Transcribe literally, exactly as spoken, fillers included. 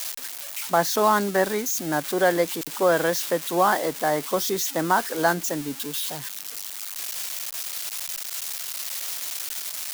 Basoan, berriz, naturalekiko errespetua eta ekosistemak lantzen dituzte.